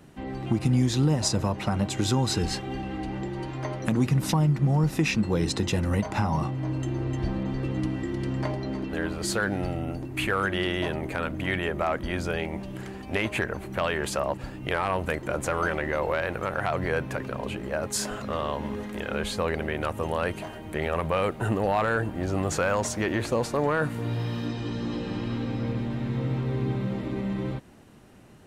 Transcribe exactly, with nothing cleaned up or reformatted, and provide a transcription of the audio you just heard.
we can use less of our planet's resources, and we can find more efficient ways to generate power. There's a certain purity and kind of beauty about using nature to propel yourself. You know, I don't think that's ever going to go away, no matter how good technology gets. Um, you know, there's still going to be nothing like being on a boat in the water, using the sails to get yourself somewhere.